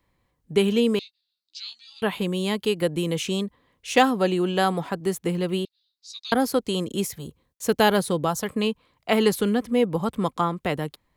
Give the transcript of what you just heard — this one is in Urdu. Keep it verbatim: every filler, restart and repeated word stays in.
دہلی میں جامعہ رحیمیہ کے گدی نشین شاہ ولی اللہ محدث دہلوی ستارہ سو تین عیسوی ستارہ سو باسٹھ نے اہل سنت میں بہت مقام پیدا کیا۔